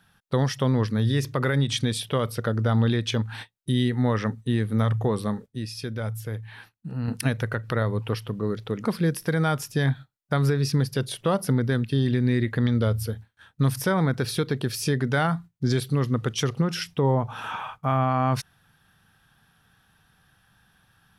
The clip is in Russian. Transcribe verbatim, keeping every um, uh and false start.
Потому что нужно. Есть пограничная ситуация, когда мы лечим и можем и в наркозом, и с седацией. Это, как правило, то, что говорит Ольга. Лет с тринадцати. Там в зависимости от ситуации мы даем те или иные рекомендации. Но в целом это все-таки всегда, здесь нужно подчеркнуть, что а,